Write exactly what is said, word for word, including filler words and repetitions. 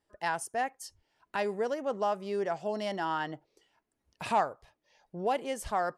aspect, I really would love you to hone in on HARP. What is HARP?